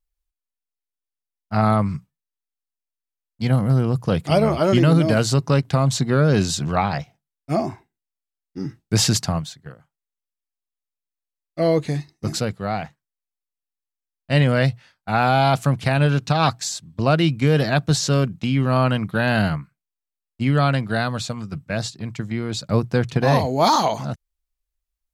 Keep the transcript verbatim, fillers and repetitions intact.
Um, you don't really look like him. I don't. I don't you know who know. does look like Tom Segura is Rye. Oh, hmm. This is Tom Segura. Oh, okay. Looks yeah. like Rye. Anyway, uh, from Canada Talks, bloody good episode, D-Ron and Graham. D-Ron and Graham are some of the best interviewers out there today. Oh, wow. Uh,